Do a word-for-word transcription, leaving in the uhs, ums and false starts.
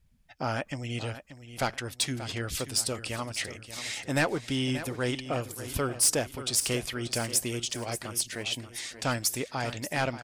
Uh, and we need a factor of two here for the stoichiometry. And that would be the rate of the third step, which is K three times the H two I concentration times the iodine atom